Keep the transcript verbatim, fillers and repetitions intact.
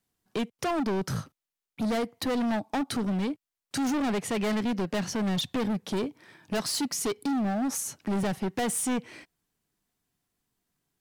et tant d'autres. Il est actuellement en tournée, toujours avec sa galerie de personnages perruqués. Leur succès immense les a fait passer